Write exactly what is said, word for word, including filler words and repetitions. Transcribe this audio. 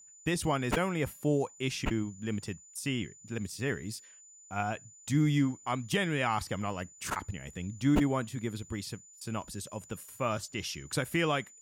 this one is only a four-issue limited series. Limited series. Uh, do you? I'm genuinely asking. I'm not like trapping you or anything. Do you want to give us a brief synopsis of the first issue? Because I feel like